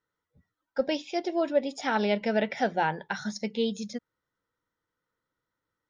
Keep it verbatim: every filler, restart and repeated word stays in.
Gobeithio dy fod wedi talu ar gyfer y cyfan, achos fe gei di dy ddau.